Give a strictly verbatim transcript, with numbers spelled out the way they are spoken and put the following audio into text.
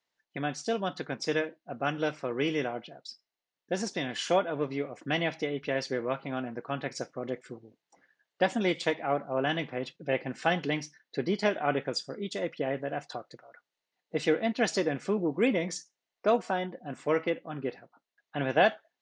You might still want to consider a bundler for really large apps. This has been a short overview of many of the A P Is we're working on in the context of Project Fugu. Definitely check out our landing page where you can find links to detailed articles for each A P I that I've talked about. If you're interested in Fugu greetings, go find and fork it on GitHub. And with that,